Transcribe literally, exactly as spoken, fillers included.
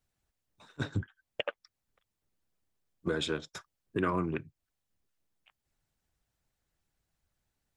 Beh, certo. No,